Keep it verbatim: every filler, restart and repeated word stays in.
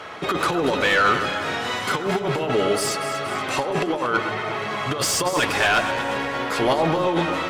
Coca-Cola Bear, Cobra Bubbles, Paul Blart, the Sonic Hat, Colombo,